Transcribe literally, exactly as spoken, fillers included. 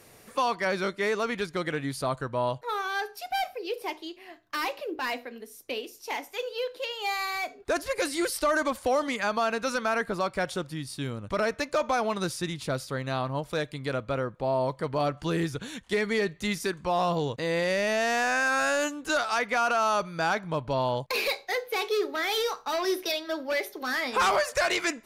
fault, guys, okay? Let me just go get a new soccer ball. Aw, too bad for you, Techie. I can buy from the space chest, and you can't. That's because you started before me, Emma, and it doesn't matter because I'll catch up to you soon. But I think I'll buy one of the city chests right now, and hopefully I can get a better ball. Come on, please. Give me a decent ball. And I got a magma ball. Techie, why are you always getting the worst one? How is that even